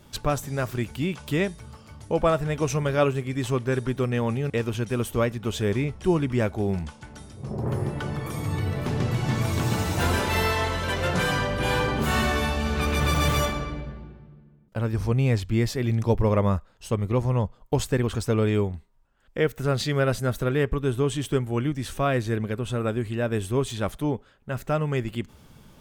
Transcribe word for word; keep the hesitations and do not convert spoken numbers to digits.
ΣΠΑ στην Αφρική και ο Παναθηναϊκός, ο μεγάλος νικητής στο ντέρμπι των αιωνίων, έδωσε τέλος στο αίτητο σερί του Ολυμπιακού. Ραδιοφωνία ες μπι ες, ελληνικό πρόγραμμα. Στο μικρόφωνο ο Στέργος Καστελορίου. Έφτασαν σήμερα στην Αυστραλία οι πρώτες δόσεις του εμβολίου της Pfizer με εκατόν σαράντα δύο χιλιάδες δόσεις αυτού να φτάνουν με ειδική